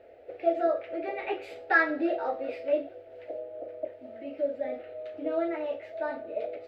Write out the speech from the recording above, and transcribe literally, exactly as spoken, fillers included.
Okay, so we're going to expand it, obviously, because then, you know, when I expand it,